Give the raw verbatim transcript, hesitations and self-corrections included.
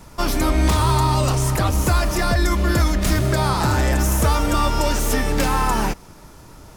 Нужно мало сказать, я люблю тебя, я самого себя.